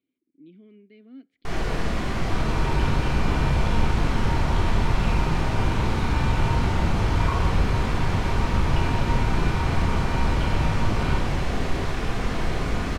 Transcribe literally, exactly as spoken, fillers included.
日本では